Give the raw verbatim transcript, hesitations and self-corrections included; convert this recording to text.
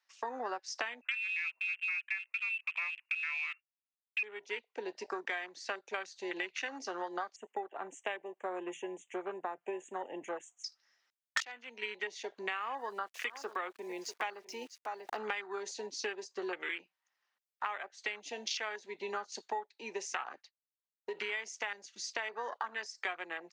Vongol abstained to reject political games so close to elections and will not support unstable coalitions driven by personal interests. Changing leadership now will not fix a broken municipality and may worsen service delivery. Our abstention shows we do not support either side. The D A stands for stable, honest governance